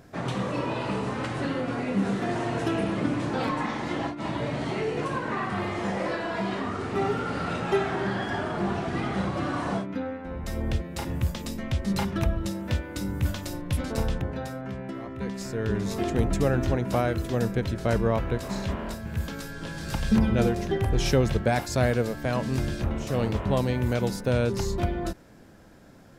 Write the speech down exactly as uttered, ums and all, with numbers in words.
There's between two hundred twenty-five and two hundred fifty fiber optics. Another trick. This shows the backside of a fountain, showing the plumbing, metal studs.